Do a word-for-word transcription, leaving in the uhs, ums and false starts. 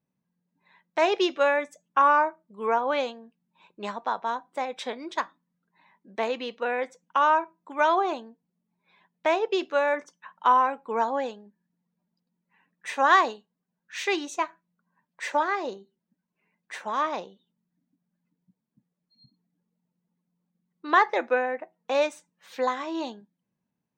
Baby birds are growing. 鸟宝宝在成长。Baby birds are growing. Baby birds are growing. Try, 试一下。Try, try. Mother bird is flying.